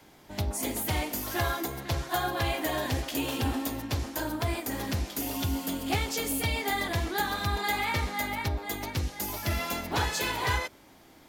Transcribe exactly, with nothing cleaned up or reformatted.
Since they've thrown away the key, away the key. Can't you see that I'm lonely? What you have